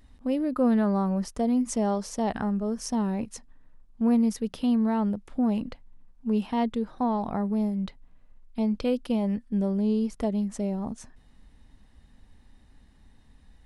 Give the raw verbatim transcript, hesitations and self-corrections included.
We were going along with studding sails set on both sides, when, as we came round the point, we had to haul our wind, and take in the lee studding sails.